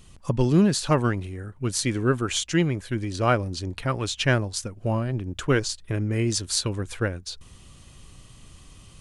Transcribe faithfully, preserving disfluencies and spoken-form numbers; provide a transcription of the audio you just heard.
A balloonist hovering here would see the river streaming through these islands in countless channels that wind and twist in a maze of silver threads.